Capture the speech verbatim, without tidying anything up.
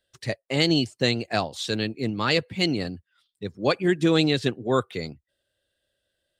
to anything else. And in, in my opinion, if what you're doing isn't working,